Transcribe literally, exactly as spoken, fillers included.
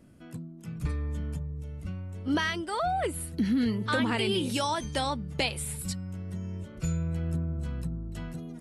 Mangoes तुम्हारे लिए। You're the best.